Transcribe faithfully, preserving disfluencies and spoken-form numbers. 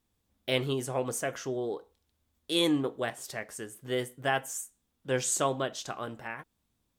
and he's homosexual in West Texas. This that's there's so much to unpack.